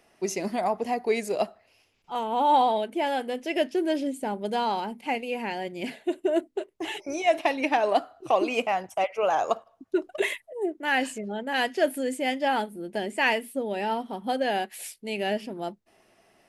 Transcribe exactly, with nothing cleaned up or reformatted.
不行，然后不太规则。哦，天呐，那这个真的是想不到啊，太厉害了你。你也太厉害了，好厉害，你猜出来了。那行，那这次先这样子，等下一次我要好好的那个什么